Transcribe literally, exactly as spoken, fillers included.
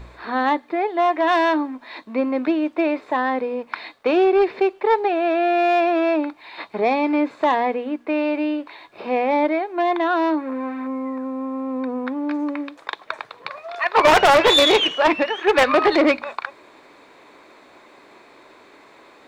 हाथ लगाऊं दिन बीते सारे तेरी फिक्र में, रहने सारी तेरी खैर मनाऊं. I forgot all the lyrics. I don't remember the lyrics.